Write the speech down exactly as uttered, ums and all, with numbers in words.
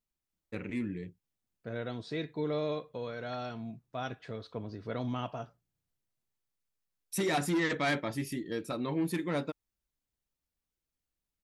Terrible. ¿Pero era un círculo o eran parchos como si fuera un mapa? Sí, así, epa, epa, sí, sí. O sea, no es un círculo,